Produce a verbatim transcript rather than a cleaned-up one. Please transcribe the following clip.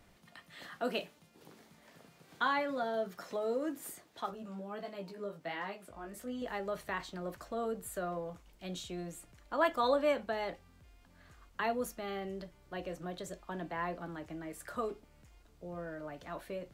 Okay, I love clothes probably more than I do love bags, honestly. I love fashion, I love clothes, so, and shoes. I like all of it, but I will spend like as much as on a bag on like a nice coat or like outfit